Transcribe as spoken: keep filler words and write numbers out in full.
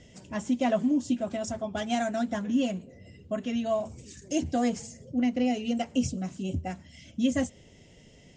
Así que a los músicos que nos acompañaron hoy también, porque digo, esto es una entrega de vivienda, es una fiesta. Y esa es